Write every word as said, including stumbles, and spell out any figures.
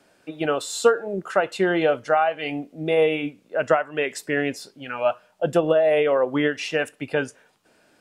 You know, certain criteria of driving may, a driver may experience, you know, a, a delay or a weird shift because